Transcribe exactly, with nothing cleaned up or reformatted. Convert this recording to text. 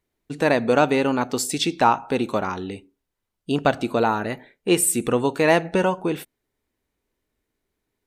risulterebbero avere una tossicità per i coralli. In particolare, essi provocherebbero quel